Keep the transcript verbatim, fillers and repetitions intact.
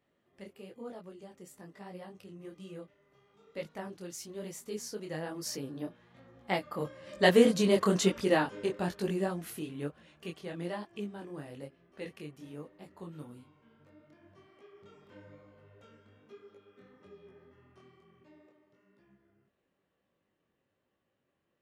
perché ora vogliate stancare anche il mio Dio? Pertanto il Signore stesso vi darà un segno. Ecco, la Vergine concepirà e partorirà un figlio, che chiamerà Emanuele, perché Dio è con noi.